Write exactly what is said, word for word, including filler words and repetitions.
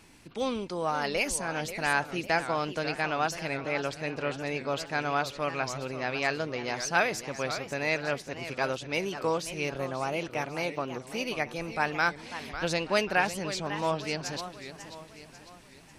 Puntuales a nuestra cita con Toni Cánovas, gerente de los centros médicos Cánovas por la seguridad vial, donde ya sabes que puedes obtener los certificados médicos y renovar el carné de conducir, y que aquí en Palma nos encuentras en Somos Dienses.